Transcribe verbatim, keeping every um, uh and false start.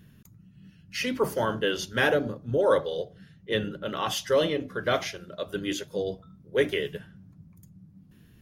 She performed as Madame Morrible in an Australian production of the musical "Wicked".